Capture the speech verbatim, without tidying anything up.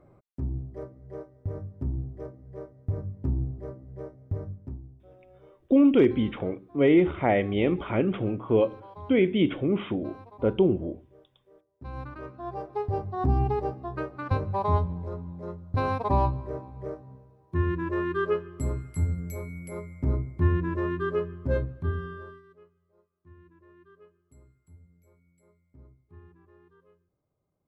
弓对臂虫为海绵盘虫科对臂虫属的动物。